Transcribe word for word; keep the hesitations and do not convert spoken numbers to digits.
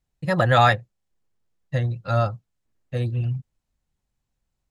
đi khám bệnh rồi thì ờ thì